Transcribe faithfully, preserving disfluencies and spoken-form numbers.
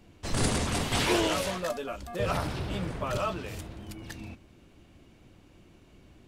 La delantera, imparable.